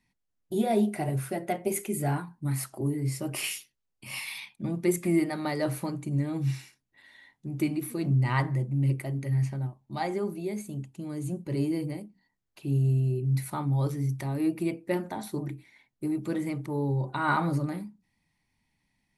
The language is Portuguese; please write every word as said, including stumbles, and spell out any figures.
E aí, cara, eu fui até pesquisar umas coisas, só que não pesquisei na melhor fonte, não. Não entendi foi nada de mercado internacional. Mas eu vi, assim, que tinha umas empresas, né, que muito famosas e tal, e eu queria te perguntar sobre. Eu vi, por exemplo, a Amazon, né?